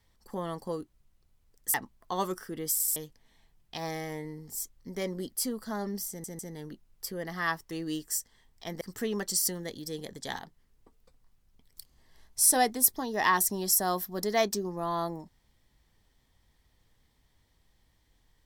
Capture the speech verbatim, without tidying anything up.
quote unquote, all recruiters say. And then week two comes, and then week two and a half, three weeks, and they can pretty much assume that you didn't get the job. So at this point, you're asking yourself, what did I do wrong?